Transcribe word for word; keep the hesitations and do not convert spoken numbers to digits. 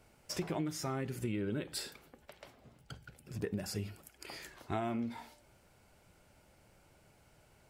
Stick it on the side of the unit. It's a bit messy. Um,